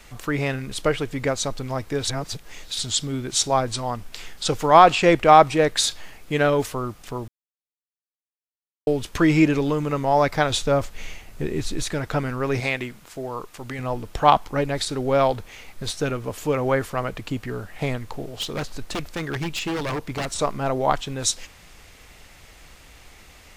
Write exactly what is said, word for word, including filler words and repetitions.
freehand, especially if you've got something like this, now it's, it's smooth, it slides on. So for odd-shaped objects, you know, for for preheated aluminum, all that kind of stuff, it's it's going to come in really handy for for being able to prop right next to the weld instead of a foot away from it to keep your hand cool. So that's the TIG finger heat shield. I hope you got something out of watching this.